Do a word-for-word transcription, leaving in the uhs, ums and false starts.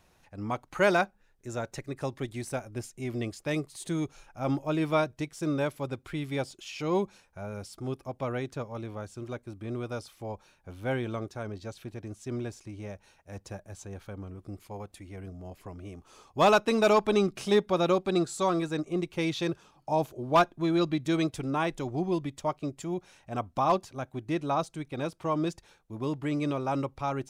And Mark Preller is our technical producer this evening. Thanks to um, Oliver Dixon there for the previous show. Uh, smooth operator Oliver. Seems like he's been with us for a very long time. He's just fitted in seamlessly here at uh, S A F M. I'm looking forward to hearing more from him. Well, I think that opening clip or that opening song is an indication of what we will be doing tonight, or who we'll be talking to and about. Like we did last week, and as promised, we will bring in Orlando Pirates